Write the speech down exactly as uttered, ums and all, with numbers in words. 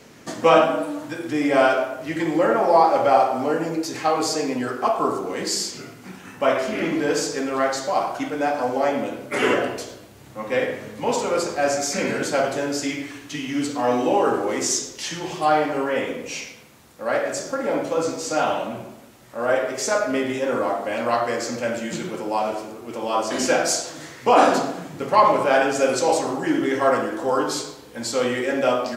But the, the, uh, you can learn a lot about learning to, how to sing in your upper voice by keeping this in the right spot, keeping that alignment correct. Okay? Most of us as singers have a tendency to use our lower voice too high in the range. Alright? It's a pretty unpleasant sound. Alright? Except maybe in a rock band. Rock bands sometimes use it with a lot of, with a lot of success. But the problem with that is that it's also really, really hard on your chords, and so you end up